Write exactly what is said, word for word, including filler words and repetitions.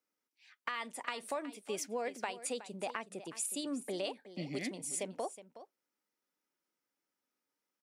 And I formed this word by taking the adjective simple, mm-hmm. which means simple,